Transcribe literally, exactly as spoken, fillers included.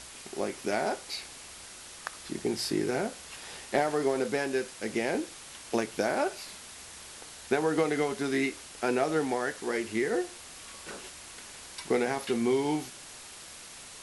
like that. You can see that. And we're going to bend it again like that. Then we're going to go to the another mark right here. We're going to have to move